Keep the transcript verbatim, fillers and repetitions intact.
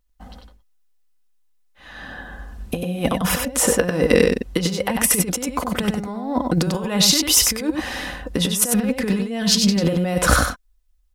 Et en fait, euh, j'ai accepté complètement de relâcher puisque je savais que l'énergie que j'allais mettre